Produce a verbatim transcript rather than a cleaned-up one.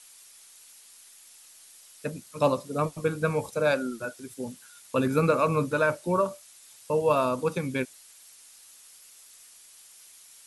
غلط، جراهام بيل ده مخترع التليفون، والكسندر ارنولد ده لاعب كوره. هو جوتنبرج.